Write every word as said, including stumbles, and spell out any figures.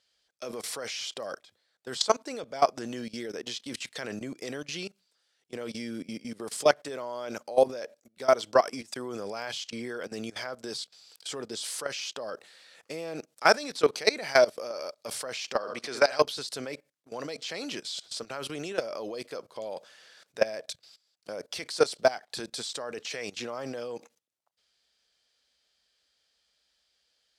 of a fresh start. There's something about the new year that just gives you kind of new energy. You know, you, you, you've reflected on all that God has brought you through in the last year, and then you have this sort of this fresh start. And I think it's okay to have a, a fresh start because that helps us to make want to make changes. Sometimes we need a, a wake-up call that uh, kicks us back to, to start a change. You know, I know